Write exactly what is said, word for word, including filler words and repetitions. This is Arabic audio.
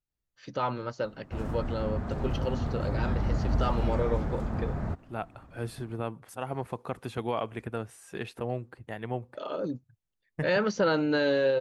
في طعم مثلا اكل في بوقك لما ما بتاكلش خالص وتبقى جعان بتحس في طعم مراره في بوقك كده؟ لا بحسش بطعم بصراحة، ما فكرتش اجوع قبل كده، بس قشطة ممكن يعني ممكن. آه، يعني مثلا